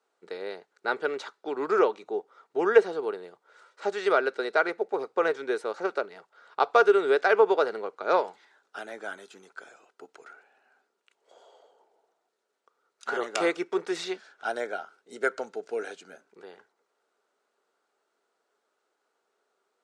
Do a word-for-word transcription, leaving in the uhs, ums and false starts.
근데 남편은 자꾸 룰을 어기고 몰래 사줘버리네요. 사주지 말랬더니 딸이 뽀뽀 백 번 해준대서 사줬다네요. 아빠들은 왜 딸 바보가 되는 걸까요? 아내가 안 해주니까요, 뽀뽀를. 그렇게 아내가, 기쁜 뜻이? 아내가 이백 번 뽀뽀를 해주면 네.